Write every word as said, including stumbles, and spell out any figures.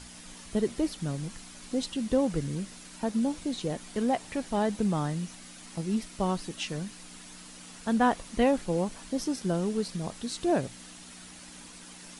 that at this moment Mister Daubeny had not as yet electrified the minds of East Barsetshire, and that therefore Missus Lowe was not disturbed.